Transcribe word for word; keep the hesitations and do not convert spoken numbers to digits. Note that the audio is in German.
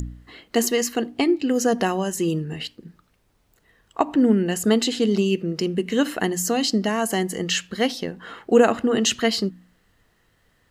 dass wir es von endloser Dauer sehen möchten. Ob nun das menschliche Leben dem Begriff eines solchen Daseins entspreche oder auch nur entsprechen,